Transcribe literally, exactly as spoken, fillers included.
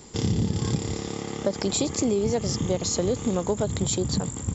подключить телевизор сбер салют не могу подключиться